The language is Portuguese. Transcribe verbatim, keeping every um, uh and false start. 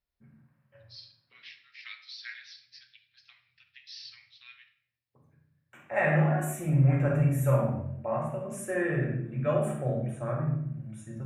Eu acho meio chato série assim que você tem que prestar muita atenção, sabe? É, não é assim muita atenção. Basta você ligar os pontos, sabe? Não precisa